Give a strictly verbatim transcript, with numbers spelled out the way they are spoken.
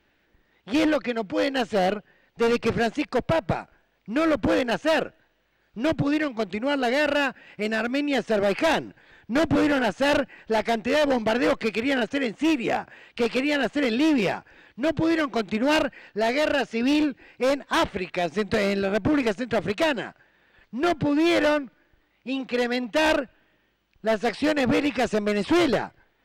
Y es lo que no pueden hacer desde que Francisco es Papa. No lo pueden hacer. No pudieron continuar la guerra en Armenia y Azerbaiyán. No pudieron hacer la cantidad de bombardeos que querían hacer en Siria, que querían hacer en Libia. No pudieron continuar la guerra civil en África, en la República Centroafricana. No pudieron incrementar las acciones bélicas en Venezuela.